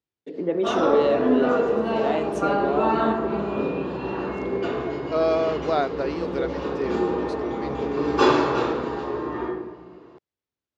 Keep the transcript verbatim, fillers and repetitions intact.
Gli amici dove erano andati? A Firenze, Roma? Uhm, guarda, io veramente in questo momento non